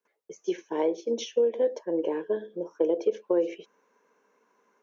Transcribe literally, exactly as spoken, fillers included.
ist die Veilchenschulter-Tangare noch relativ häufig.